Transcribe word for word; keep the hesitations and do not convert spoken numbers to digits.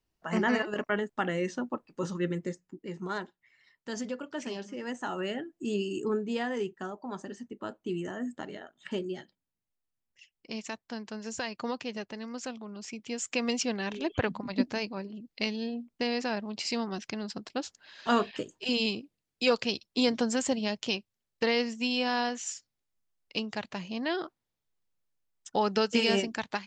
Ajena debe Ujú. haber planes para eso, porque pues obviamente es, es mar. Entonces yo creo que el señor sí Sí. debe saber y un día dedicado como a hacer ese tipo de actividades estaría genial. Exacto, entonces ahí como que ya tenemos algunos sitios que mencionarle, pero como yo te digo, él, él debe saber muchísimo más que nosotros. Ok, Y, y ok, y entonces sería que tres días en Cartagena o dos días en eh, Cartagena.